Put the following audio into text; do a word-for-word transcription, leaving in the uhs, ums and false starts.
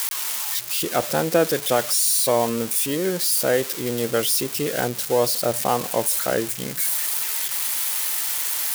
He attended Jacksonville State University and was a fan of hiking.